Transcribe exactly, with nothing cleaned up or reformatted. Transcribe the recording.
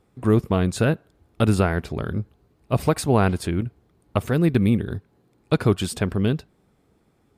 growth mindset, a desire to learn, a flexible attitude, a friendly demeanor, a coach's temperament,